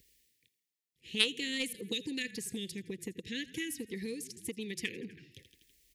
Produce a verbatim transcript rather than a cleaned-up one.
Hey guys, welcome back to Small Talk with Sid, the podcast with your host, Sydney Matone.